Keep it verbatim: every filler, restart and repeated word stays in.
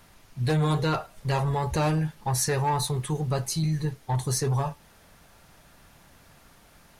demanda d'Harmental en serrant à son tour Bathilde entre ses bras.